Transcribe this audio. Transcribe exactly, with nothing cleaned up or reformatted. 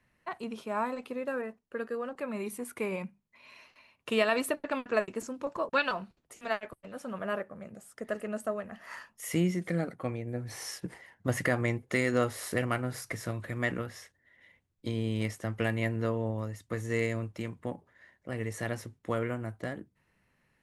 y dije, ay, la quiero ir a ver, pero qué bueno que me dices que, que ya la viste para que me platiques un poco. Bueno, si me la recomiendas o no me la recomiendas, ¿qué tal que no está buena? Sí, sí te la recomiendo. Es básicamente dos hermanos que son gemelos y están planeando después de un tiempo regresar a su pueblo natal